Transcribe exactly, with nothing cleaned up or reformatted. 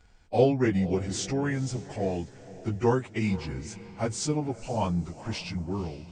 Already what historians have called the Dark Ages had settled upon the Christian world.